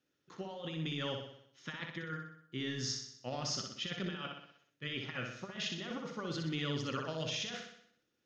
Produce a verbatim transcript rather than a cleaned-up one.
quality meal. Factor is awesome. Check them out. They have fresh, never frozen meals that are all chef